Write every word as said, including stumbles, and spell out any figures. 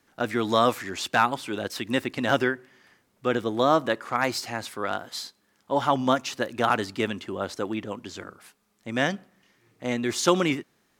of your love for your spouse or that significant other, but of the love that Christ has for us. Oh, how much that God has given to us that we don't deserve. Amen? And there's so many